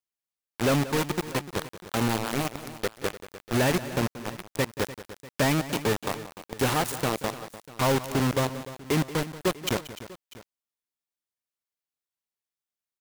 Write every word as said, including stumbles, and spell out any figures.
ꯂꯝꯀꯣꯏꯕꯒꯤ sector, ꯑꯃꯣꯝꯒꯤ sector, ꯂꯥꯏꯔꯤꯛ ꯇꯝꯕꯒꯤ sector, ꯕꯦꯡꯛꯀꯤ ꯑꯣꯏꯕ, ꯖꯍꯥꯖ ꯁꯥꯕ, ꯊꯥꯎ ꯁꯨꯡꯕ,